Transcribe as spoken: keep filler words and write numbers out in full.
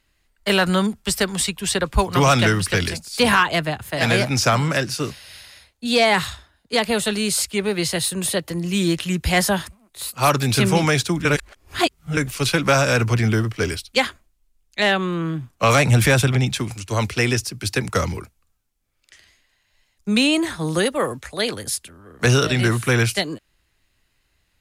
Eller noget bestemt musik, du sætter på, når du har en løbeplaylist. Det har jeg i hvert fald. Men er det den samme altid? Ja, yeah. Jeg kan jo så lige skippe, hvis jeg synes, at den lige ikke lige passer. Har du din telefon med i studiet? Nej. Fortæl, hvad er det på din løbeplaylist? Ja. Um... Og ring halvfjerds elleve ni tusind, hvis du har en playlist til bestemt gørmål. Min løbeplaylist. Hvad hedder din løbeplaylist? Den...